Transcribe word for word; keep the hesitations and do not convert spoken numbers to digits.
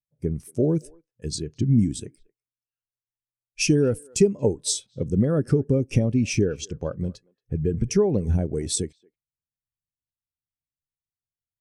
and forth as if to music. Sheriff Tim Oates of the Maricopa County Sheriff's Department had been patrolling Highway six